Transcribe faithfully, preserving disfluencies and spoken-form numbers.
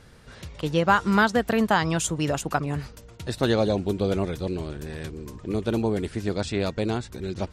que lleva más de treinta años subido a su camión. Esto llega ya a un punto de no retorno. Eh, no tenemos beneficio casi apenas en el transporte